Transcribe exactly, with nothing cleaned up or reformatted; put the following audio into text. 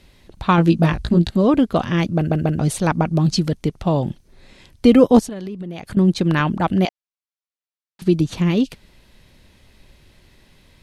ផលវិបាកធ្ងន់ធ្ងរឬក៏អាចបណ្ដាលឲ្យស្លាប់បាត់បង់ជីវិតទៀតផងទីរូអូស្ត្រាលីម្នាក់ក្នុងចំណោមដប់នាក់វិនិច្ឆ័យ